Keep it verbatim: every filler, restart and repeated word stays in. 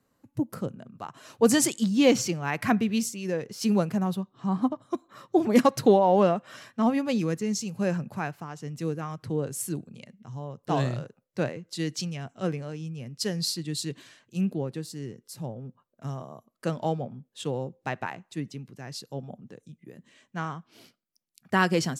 不可能吧？我真是一夜醒来看 B B C 的新闻，看到说啊，我们要脱欧了，然后原本以为这件事情会很快发生，结果这样拖了四五年，然后到了 对, 对就是今年二零二一年正式就是英国就是从呃跟欧盟说拜拜，就已经不再是欧盟的一员。那大家可以想